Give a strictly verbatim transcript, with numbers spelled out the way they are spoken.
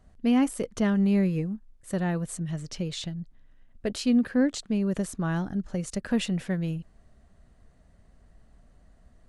"May I sit down near you?" said I with some hesitation, but she encouraged me with a smile and placed a cushion for me.